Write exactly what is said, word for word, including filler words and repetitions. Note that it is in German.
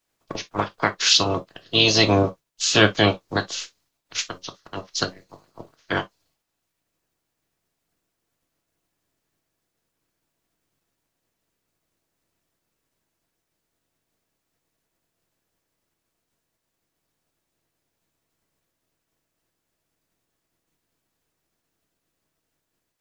Ich mache praktisch so einen riesigen Zirkel mit bestimmt so fünfzehn Übungen ungefähr.